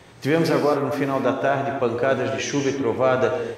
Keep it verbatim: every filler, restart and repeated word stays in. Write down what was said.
Tivemos agora no final da tarde pancadas de chuva e trovada